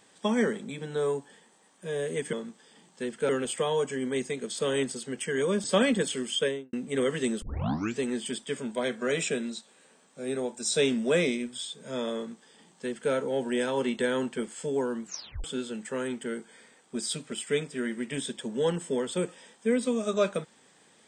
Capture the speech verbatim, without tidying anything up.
firing, even though uh, if you're, um, they've got an astrologer, you may think of science as materialist. Scientists are saying, you know, everything is everything is just different vibrations, uh, you know, of the same waves. Um, they've got all reality down to four forces and trying to, with superstring theory, reduce it to one force. So there's a, like a